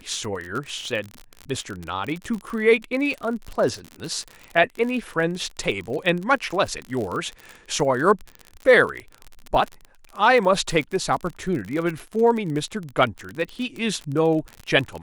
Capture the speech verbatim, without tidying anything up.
Sawyer, said Mister Noddy, to create any unpleasantness at any friend's table, and much less at yours. Sawyer, very. But I must take this opportunity of informing Mister Gunter that he is no gentleman.